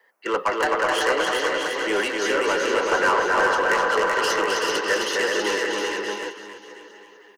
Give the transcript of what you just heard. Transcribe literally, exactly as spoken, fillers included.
I l'apartat tercer prioritza la via penal als efectes de possibles sentències en infinit.